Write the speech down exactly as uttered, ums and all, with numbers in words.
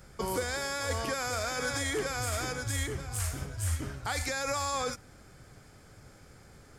فکر کردی اگر